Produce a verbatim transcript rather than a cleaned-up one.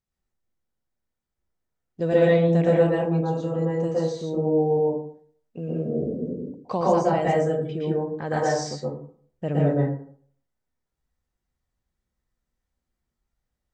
Dovrei interrogarmi maggiormente su mm, cosa pesa di più adesso per me.